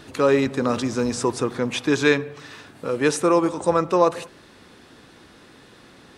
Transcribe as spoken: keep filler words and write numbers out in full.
Ty nařízení jsou celkem čtyři. Věc, kterou bych komentovat chtěl.